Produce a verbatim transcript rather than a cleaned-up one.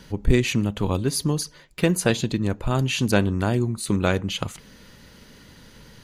Europäischem Naturalismus kennzeichnet den japanischen seine Neigung zum Leidenschaftlichen.